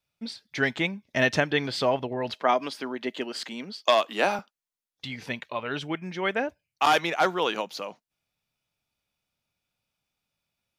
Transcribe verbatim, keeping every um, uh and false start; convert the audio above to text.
drinking, and attempting to solve the world's problems through ridiculous schemes? Uh, yeah. Do you think others would enjoy that? I mean, I really hope so.